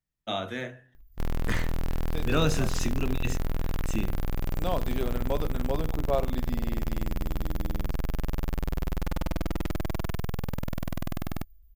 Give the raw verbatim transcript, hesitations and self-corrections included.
Però se- sicuramente sì. Sì. No, dicevo, nel modo, nel modo in cui parli di, di- di- di-